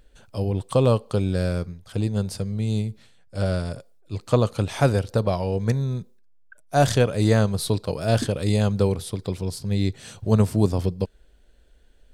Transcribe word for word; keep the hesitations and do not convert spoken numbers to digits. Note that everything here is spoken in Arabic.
أو القلق خلينا نسميه القلق الحذر تبعه من آخر أيام السلطة وآخر أيام دور السلطة الفلسطينية ونفوذها في الضغط.